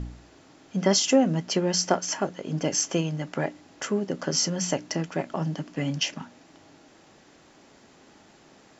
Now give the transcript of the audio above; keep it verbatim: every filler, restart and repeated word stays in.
industrial and materials stocks helped the index stay in the black though the consumer sector dragged on the benchmark